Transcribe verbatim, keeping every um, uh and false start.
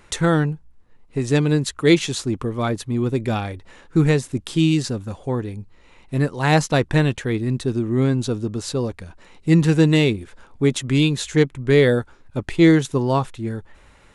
turn, His Eminence graciously provides me with a guide who has the keys of the hoarding, and at last I penetrate into the ruins of the basilica, into the nave, which, being stripped bare, appears the loftier,